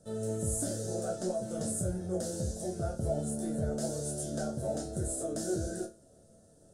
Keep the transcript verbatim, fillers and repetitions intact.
C'est pour la gloire d'un seul nom qu'on avance des vers style avant que sonne le